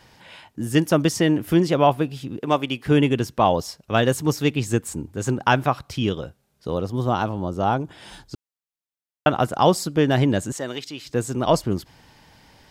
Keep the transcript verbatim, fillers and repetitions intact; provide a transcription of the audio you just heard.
sind so ein bisschen, fühlen sich aber auch wirklich immer wie die Könige des Baus, weil das muss wirklich sitzen. Das sind einfach Tiere. So, das muss man einfach mal sagen. So, dann als Auszubildender hin, das ist ja ein richtig, das ist ein Ausbildungs-